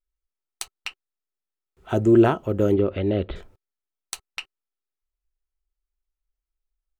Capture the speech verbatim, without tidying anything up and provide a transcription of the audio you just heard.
Adhula odonjo e net